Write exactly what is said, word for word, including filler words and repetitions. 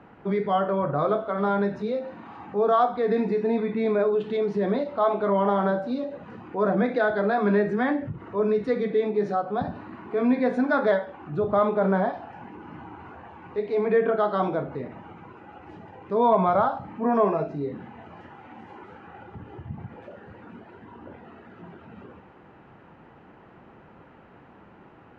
भी पार्ट और डेवलप करना आना चाहिए और आपके दिन जितनी भी टीम है उस टीम से हमें काम करवाना आना चाहिए और हमें क्या करना है मैनेजमेंट और नीचे की टीम के साथ में कम्युनिकेशन का गैप जो काम करना है एक इमीडिएटर का काम करते हैं तो वो हमारा पूर्ण होना चाहिए।